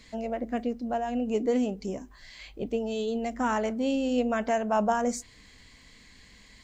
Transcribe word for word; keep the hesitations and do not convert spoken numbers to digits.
මගේ වැඩ කටයුතු බලාගෙන ගෙදර හිටියා. ඉතින් ඒ ඉන්න කාලෙදී මට අර බබාලේ